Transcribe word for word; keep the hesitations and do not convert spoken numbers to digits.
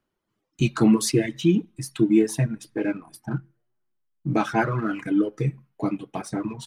y como si allí estuviesen, espera, no está, bajaron al galope cuando pasamos